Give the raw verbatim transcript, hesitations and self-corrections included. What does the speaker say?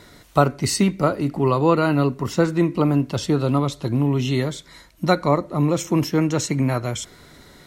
Participa i col·labora en el procés d'implementació de noves tecnologies d'acord amb les funcions assignades.